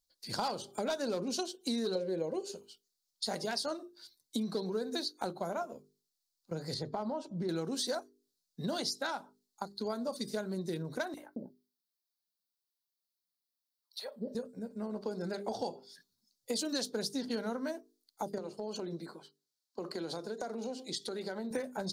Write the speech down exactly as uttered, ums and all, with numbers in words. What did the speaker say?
Fijaos, habla de los rusos y de los bielorrusos. O sea, ya son incongruentes al cuadrado. Porque que sepamos, Bielorrusia no está actuando oficialmente en Ucrania. Yo, yo no, no puedo entender. Ojo, es un desprestigio enorme hacia los Juegos Olímpicos, porque los atletas rusos históricamente han